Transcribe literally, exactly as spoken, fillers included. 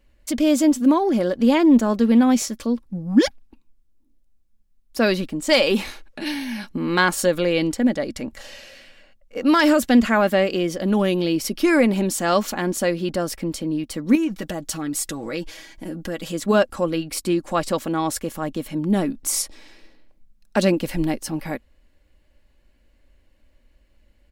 disappears into the molehill. At the end, I'll do a nice little whoop. So as you can see, massively intimidating. My husband, however, is annoyingly secure in himself, and so he does continue to read the bedtime story, but his work colleagues do quite often ask if I give him notes. I don't give him notes on character.